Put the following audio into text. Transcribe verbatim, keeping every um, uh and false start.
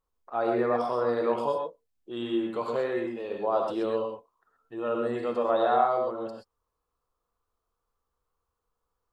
ahí debajo del ojo y coge y dice, buah, tío, digo al médico todo rayado, pues no